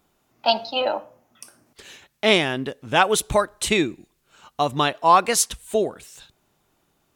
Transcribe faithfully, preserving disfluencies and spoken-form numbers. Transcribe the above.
Thank you. And that was part two of my August fourth